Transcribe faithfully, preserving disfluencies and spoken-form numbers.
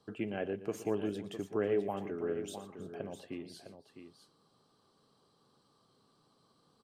United before losing to Bray Wanderers on penalties.